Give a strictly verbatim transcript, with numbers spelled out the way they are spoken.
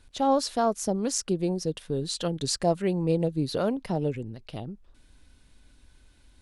Charles felt some misgivings at first on discovering men of his own color in the camp.